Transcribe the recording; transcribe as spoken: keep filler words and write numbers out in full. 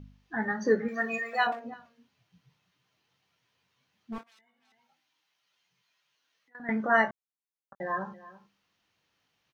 อ่านหนังสือพิมพ์วันนี้หรือยังถ้านั้นกลายไปแล้ว